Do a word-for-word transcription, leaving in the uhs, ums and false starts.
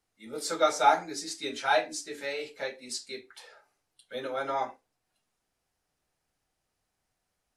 Ich würde sogar sagen, das ist die entscheidendste Fähigkeit, die es gibt. Wenn einer